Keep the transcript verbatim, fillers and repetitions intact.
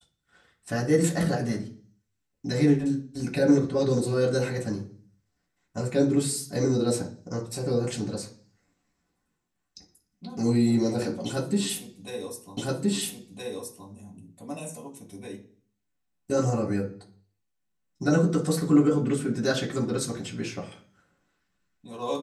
في اعدادي، في اخر اعدادي. ده غير ال- الكلام اللي كنت باخده وانا صغير، ده حاجه تانيه. انا كان دروس ايام المدرسه، انا كنت ساعتها ما دخلتش مدرسه. لا لا، ما وما ما دخل ما ينفعش تاخد دروس في خدتش ابتدائي اصلا، ما خدتش دروس في خدتش ابتدائي اصلا، يعني كمان عايز تاخد في ابتدائي؟ يا نهار ابيض، ده انا كنت الفصل كله بياخد دروس في ابتدائي، عشان كده المدرس ما كانش بيشرح. يا راجل.